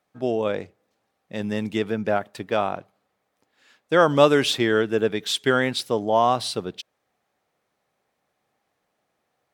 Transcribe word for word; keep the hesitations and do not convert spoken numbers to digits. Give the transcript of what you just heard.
boy and then give him back to God. There are mothers here that have experienced the loss of a child.